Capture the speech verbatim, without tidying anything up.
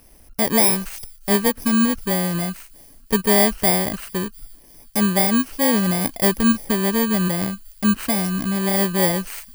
At last, overcome with weariness, the bird fell asleep, and then Fiorina opened her little window and sang in a low voice,